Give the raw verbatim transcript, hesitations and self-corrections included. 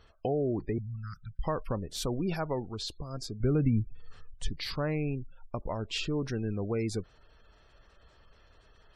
oh, they do not depart from it. So we have a responsibility to train up our children in the ways of